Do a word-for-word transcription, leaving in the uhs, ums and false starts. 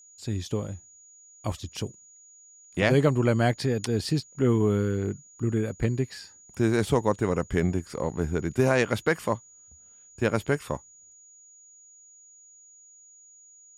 til historie, afsnit to. Ja. Jeg ved ikke, om du lader mærke til, at uh, sidst blev, uh, blev det et appendix. Det, jeg så godt, det var et appendix, og hvad hedder det? Det har jeg respekt for. Det har jeg respekt for.